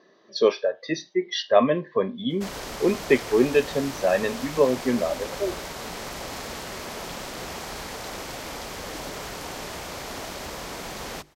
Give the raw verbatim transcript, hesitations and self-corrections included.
zur Statistik stammen von ihm und begründeten seinen überregionalen Ruf.